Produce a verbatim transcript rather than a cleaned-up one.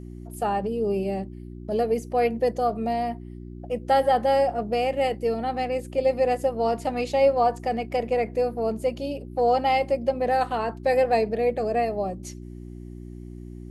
सारी हुई है। मतलब इस पॉइंट पे तो अब मैं इतना ज्यादा अवेयर रहती हूँ ना, मैंने इसके लिए फिर ऐसे वॉच हमेशा ही वॉच कनेक्ट करके रखती हूँ फोन से, कि फोन आए तो एकदम मेरा हाथ पे अगर वाइब्रेट हो रहा है वॉच।